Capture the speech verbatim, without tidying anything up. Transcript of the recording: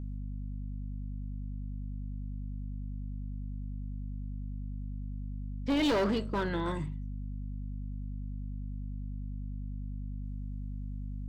Sí, lógico, ¿no?